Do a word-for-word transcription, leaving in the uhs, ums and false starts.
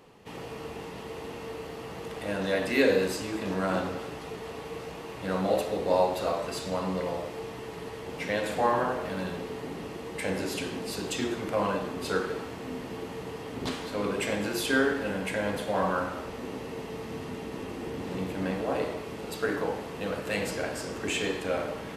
And the idea is you can run, you know, multiple bulbs off this one little transformer and a transistor. It's a two-component circuit. So with a transistor and a transformer, you can make light. That's pretty cool. Anyway, thanks guys. I appreciate uh,